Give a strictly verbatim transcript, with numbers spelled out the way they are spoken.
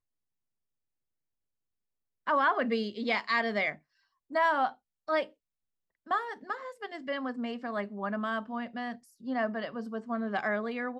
Oh, I would be, yeah, out of there. No, like my my husband has been with me for like one of my appointments, you know, but it was with one of the earlier